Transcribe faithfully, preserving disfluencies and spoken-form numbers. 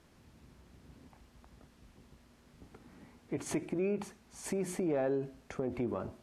It secretes C C L twenty-one.